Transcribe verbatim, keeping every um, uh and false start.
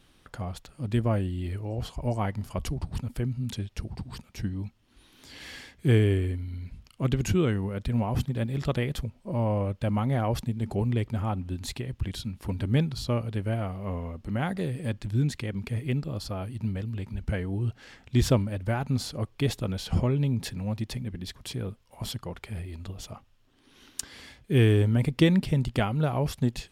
podcast, og det var i års, årrækken fra to tusind og femten til to tusind og tyve. Øh, og det betyder jo, at det er nogle afsnit af en ældre dato, og da mange af afsnittene grundlæggende har en videnskabeligt sådan fundament, så er det værd at bemærke, at videnskaben kan ændre sig i den mellemliggende periode, ligesom at verdens og gæsternes holdning til nogle af de ting, der bliver diskuteret, også godt kan have ændret sig. Øh, man kan genkende de gamle afsnit